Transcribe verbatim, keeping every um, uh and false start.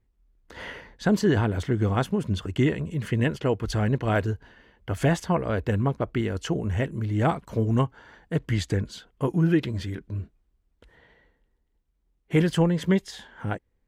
Samtidig har Lars Løkke Rasmussens regering en finanslov på tegnebrættet, der fastholder, at Danmark barberer to komma fem milliarder kroner af bistands- og udviklingshjælpen. Helle Thorning-Schmidt har